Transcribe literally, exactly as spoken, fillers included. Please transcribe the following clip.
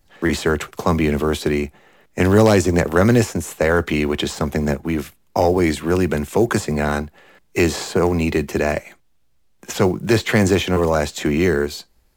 research with Columbia University and realizing that reminiscence therapy, which is something that we've always really been focusing on, is so needed today. So this transition over the last two years